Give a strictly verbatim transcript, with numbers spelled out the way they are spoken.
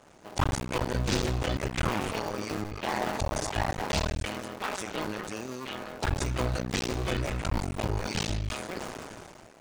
What you gonna do when they come for you? Bad boys, bad boys. What you gonna do? What you gonna do when they come for you?